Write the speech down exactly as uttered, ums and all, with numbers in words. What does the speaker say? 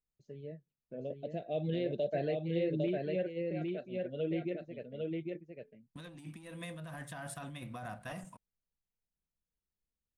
सही है। चलो अच्छा, अब मुझे बताओ पहले कि लीप ईयर लीप ईयर मतलब लीप ईयर किसे कहते हैं, मतलब लीप ईयर किसे कहते हैं? मतलब लीप ईयर में मतलब हर चार साल में एक बार आता है।